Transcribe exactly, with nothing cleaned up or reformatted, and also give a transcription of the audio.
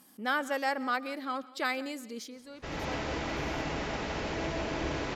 ना जाल्यार मागीर हांव चायनीज डिशीजूय प्रिफर करतां.